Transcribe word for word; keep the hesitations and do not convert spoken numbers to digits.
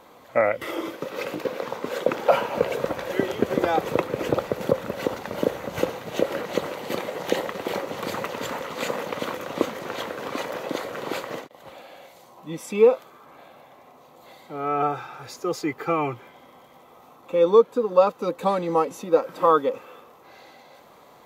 All right. Here, you bring out. You see it? Uh, I still see cone. Okay, look to the left of the cone, you might see that target.